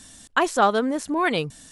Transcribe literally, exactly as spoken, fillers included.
I saw them this morning.